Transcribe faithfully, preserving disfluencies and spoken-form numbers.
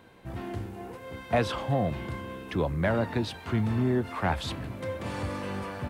as home to America's premier craftsmen.